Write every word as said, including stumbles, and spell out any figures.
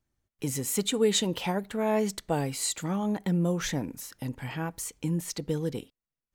is a situation characterized by strong emotions and perhaps instability.